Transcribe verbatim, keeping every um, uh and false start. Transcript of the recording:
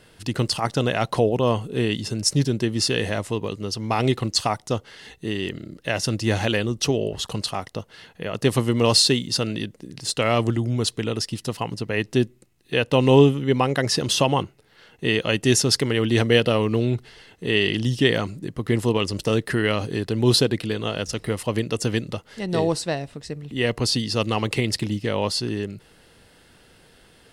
Fordi kontrakterne er kortere øh, i sådan en snit end det, vi ser i herrefodbolden. Altså mange kontrakter øh, er sådan de her halvandet to års kontrakter. Og derfor vil man også se sådan et, et større volumen af spillere, der skifter frem og tilbage. Det, ja, der er noget, vi mange gange ser om sommeren. Øh, og i det så skal man jo lige have med, at der er jo nogle øh, ligaer på kvindefodbold, som stadig kører øh, den modsatte kalender, altså kører fra vinter til vinter. Ja, Norge og Sverige for eksempel. Øh, ja, præcis. Og den amerikanske liga også. Øh,